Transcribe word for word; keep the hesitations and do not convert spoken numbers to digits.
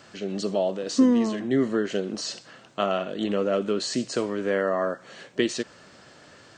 versions of all this. Mm. These are new versions. Uh, you know, that, those seats over there are basic.